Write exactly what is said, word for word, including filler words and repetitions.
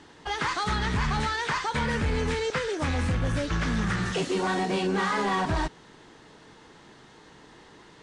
If you wanna be my lover.